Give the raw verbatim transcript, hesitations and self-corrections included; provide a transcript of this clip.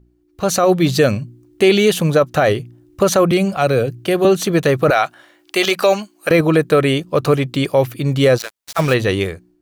फोसावबिजों, टेली-सुंजाबथाय, फोसावदिं आरो cable सिबिथायफोरा telecom regulatory authority of इन्डियाजों सामलायजायो।